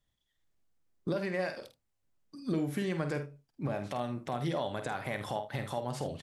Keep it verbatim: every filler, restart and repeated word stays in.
แล้วทีเนี้ยลูฟี่มันจะเหมือนตอนตอนที่ออกมาจากแฮนค็อกแฮนค็อกมาส่ง